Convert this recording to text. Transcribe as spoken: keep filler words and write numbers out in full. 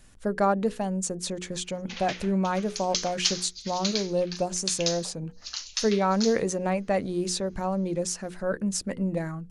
For God defend, said Sir Tristram, that through my default thou shouldst longer live thus a Saracen. For yonder is a knight that ye, Sir Palomides, have hurt and smitten down.